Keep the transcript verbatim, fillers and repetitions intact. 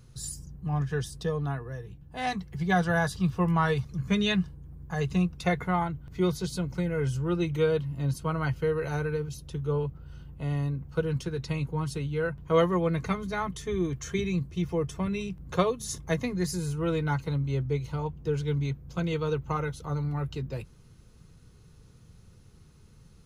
monitor still not ready. And if you guys are asking for my opinion, I think Techron fuel system cleaner is really good, and it's one of my favorite additives to go and put into the tank once a year. However, when it comes down to treating P four twenty coats, I think this is really not going to be a big help. There's going to be plenty of other products on the market that